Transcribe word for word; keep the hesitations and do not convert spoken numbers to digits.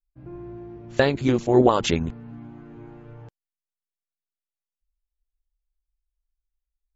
Thank you for watching.